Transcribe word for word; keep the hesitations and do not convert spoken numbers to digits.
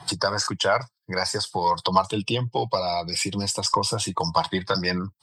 quitar a escuchar. Gracias por tomarte el tiempo para decirme estas cosas y compartir también